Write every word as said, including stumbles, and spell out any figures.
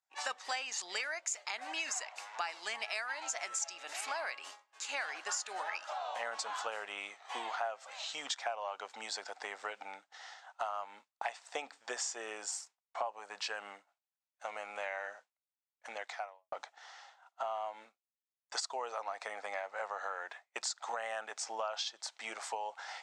The play's lyrics and music by Lynn Ahrens and Stephen Flaherty carry the story. Ahrens and Flaherty, who have a huge catalog of music that they've written, um, I think this is probably the gem um, in their in their catalog. Um, the score is unlike anything I've ever heard. It's grand, it's lush, it's beautiful.